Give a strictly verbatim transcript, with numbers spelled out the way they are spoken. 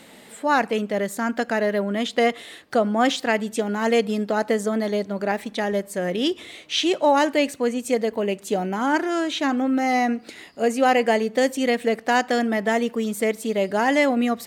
foarte interesantă care reunește cămăși tradiționale din toate zonele etnografice ale țării și o altă expoziție de colecționar și anume Ziua Regalității reflectată în medalii cu inserții regale o mie opt